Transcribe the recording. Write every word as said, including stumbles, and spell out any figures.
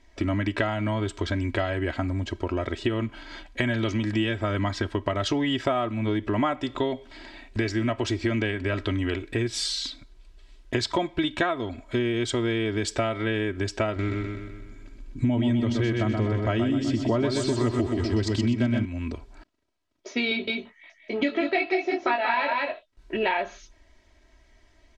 latinoamericano, después en INCAE viajando mucho por la región. En el dos mil diez además se fue para Suiza, al mundo diplomático, desde una posición de, de alto nivel. Es, es complicado eh, eso de, de estar... Eh, de estar moviéndose, moviéndose tanto de país, y cuál es su refugio, su esquinita en el mundo. Sí, yo creo que hay que separar las